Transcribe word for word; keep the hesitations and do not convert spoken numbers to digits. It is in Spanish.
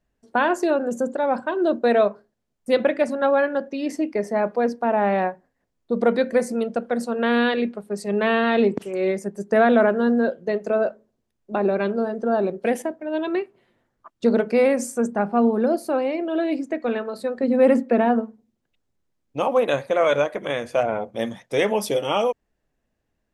espacio donde estás trabajando, pero siempre que es una buena noticia y que sea pues para tu propio crecimiento personal y profesional y que se te esté valorando en- dentro, valorando dentro de la empresa, perdóname, yo creo que es, está fabuloso, ¿eh? No lo dijiste con la emoción que yo hubiera esperado. No, bueno, es que la verdad que me, o sea, me, me estoy emocionado